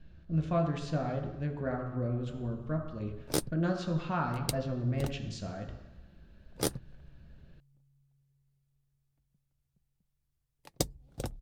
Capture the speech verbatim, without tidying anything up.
On the father's side, the ground rose more abruptly, but not so high as on the mansion side.